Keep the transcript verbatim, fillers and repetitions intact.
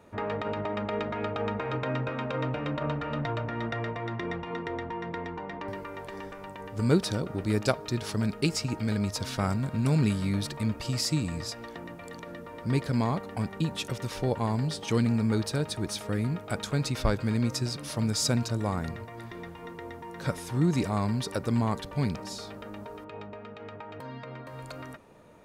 The motor will be adapted from an eighty millimeter fan normally used in P Cs. Make a mark on each of the four arms joining the motor to its frame at twenty-five millimeters from the center line. Cut through the arms at the marked points.